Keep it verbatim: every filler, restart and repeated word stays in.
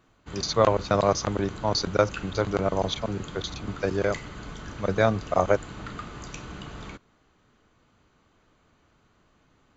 L'histoire retiendra symboliquement cette date comme celle de l'invention du costume tailleur moderne par Red.